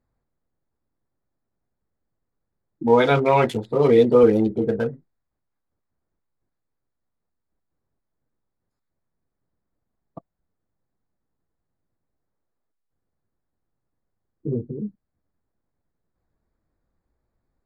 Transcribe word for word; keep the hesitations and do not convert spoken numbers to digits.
Buenas noches, todo bien, todo bien. ¿Y tú qué tal? Ujú.